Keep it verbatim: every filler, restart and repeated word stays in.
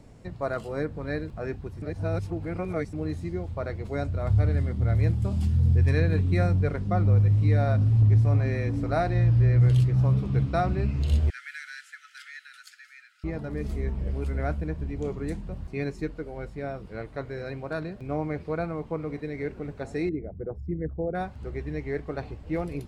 para poder poner a disposición de su gobierno a este municipio para que puedan trabajar en el mejoramiento de tener energías de respaldo, energías que son eh, solares, de, que son sustentables. También que es muy relevante en este tipo de proyectos. Si bien es cierto, como decía el alcalde Dani Morales, no mejora a lo mejor lo que tiene que ver con la escasez hídrica, pero sí mejora lo que tiene que ver con la gestión